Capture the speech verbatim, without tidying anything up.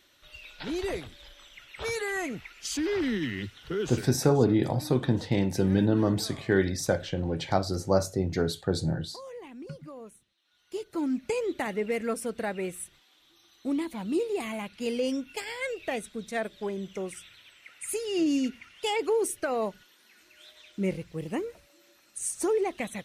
Meeting! Meeting! See. The facility also contains a minimum security section which houses less dangerous prisoners. Hola, amigos. Qué contenta de verlos otra vez. Una familia a la que le encanta escuchar cuentos. Sí, qué gusto. ¿Me recuerdan? Soy la casa